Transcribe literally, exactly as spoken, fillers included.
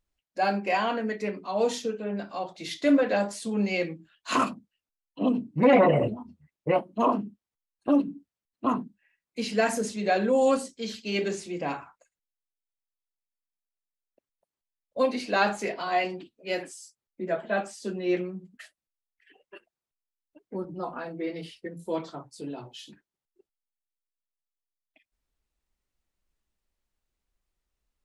dann gerne mit dem Ausschütteln auch die Stimme dazu nehmen. Ich lasse es wieder los, ich gebe es wieder ab. Und ich lade Sie ein, jetzt wieder Platz zu nehmen und noch ein wenig dem Vortrag zu lauschen.